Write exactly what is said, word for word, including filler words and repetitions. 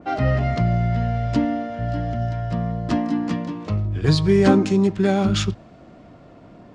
Лесбиянки не пляшут,